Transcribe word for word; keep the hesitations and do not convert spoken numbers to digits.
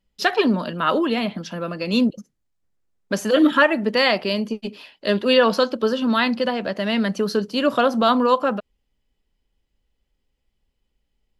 شكل الم- المعقول يعني، احنا مش هنبقى مجانين بس. بس ده المحرك بتاعك يعني، انت بتقولي لو وصلت بوزيشن معين كده هيبقى تمام، ما انت وصلتي له خلاص بقى امر واقع.